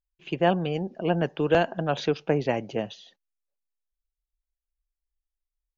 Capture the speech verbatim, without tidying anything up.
fidelment la natura en els seus paisatges.